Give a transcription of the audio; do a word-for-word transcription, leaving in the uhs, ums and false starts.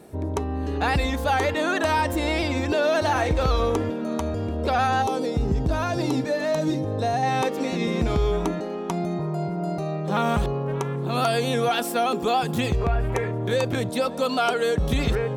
And if I do that thing, you know, like, oh, call me, call me, baby, let me know. Huh? I'm you want some budget, baby, joke on my ready.